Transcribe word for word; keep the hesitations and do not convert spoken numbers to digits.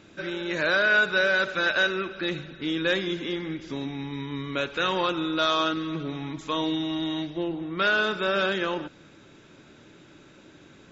في هذا فألقه إليهم ثم تول عنهم فانظر ماذا يرجعون.